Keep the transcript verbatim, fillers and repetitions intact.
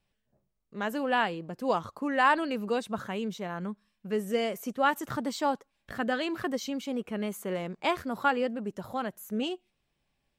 מה זה אולי? בטוח. כולנו נפגוש בחיים שלנו, וזה סיטואציות חדשות, חדרים חדשים שניכנס אליהם. איך נוכל להיות בביטחון עצמי